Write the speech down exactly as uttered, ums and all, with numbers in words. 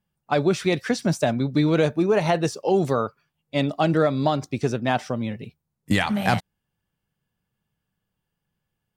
I wish we had Christmas then. We we would have we would have had this over in under a month because of natural immunity. Yeah. Absolutely.